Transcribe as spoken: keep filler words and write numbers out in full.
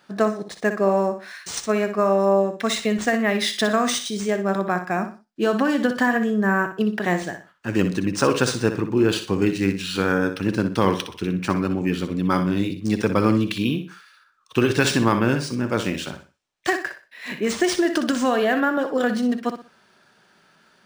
dowód tego swojego poświęcenia i szczerości zjadła robaka i oboje dotarli na imprezę. Ja wiem, ty mi cały czas tutaj próbujesz powiedzieć, że to nie ten tort, o którym ciągle mówię, że go nie mamy, i nie te baloniki, których też nie mamy, są najważniejsze. Tak. Jesteśmy tu dwoje, mamy urodziny pod